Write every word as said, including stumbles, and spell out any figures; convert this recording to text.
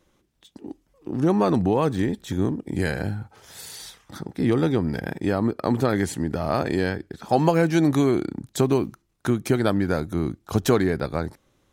우리 엄마는 뭐 하지, 지금? 예. 함께 연락이 없네. 예, 아무튼 알겠습니다. 예. 엄마가 해준 그, 저도 그 기억이 납니다. 그 겉절이에다가